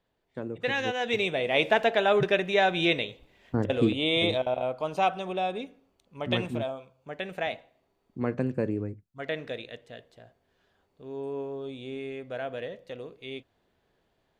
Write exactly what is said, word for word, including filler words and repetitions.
चलो इतना ज्यादा भी नहीं भाई, रायता तक अलाउड कर दिया, अब ये नहीं। हाँ चलो ये आ, कौन सा आपने बोला अभी? Mutton fry, mutton fry mutton curry भाई। मटन करी, अच्छा अच्छा। तो ये बराबर है, चलो एक